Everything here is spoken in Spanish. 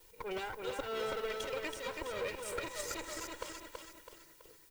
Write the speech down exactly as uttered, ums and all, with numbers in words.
Hola, hola, quiero que se